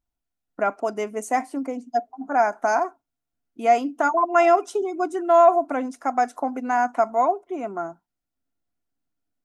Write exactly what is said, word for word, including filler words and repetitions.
para poder ver certinho o que a gente vai comprar, tá? E aí, então, amanhã eu te ligo de novo pra gente acabar de combinar, tá bom, prima?